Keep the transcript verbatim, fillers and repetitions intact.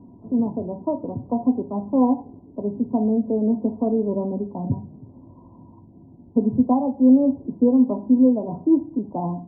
unos de los otros, cosa que pasó precisamente en este foro iberoamericano. Felicitar a quienes hicieron posible la logística